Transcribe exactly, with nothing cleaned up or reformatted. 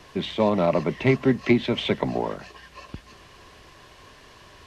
is sawn out of a tapered piece of sycamore.